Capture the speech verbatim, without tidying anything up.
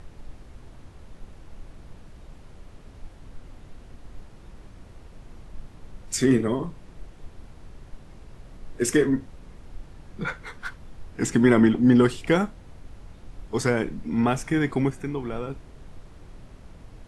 Sí, ¿no? Es que, es que mira, mi, mi lógica, o sea, más que de cómo estén dobladas,